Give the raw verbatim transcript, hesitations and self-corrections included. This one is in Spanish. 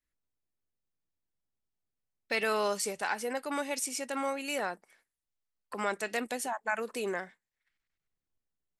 Pero si estás haciendo como ejercicio de movilidad, como antes de empezar la rutina.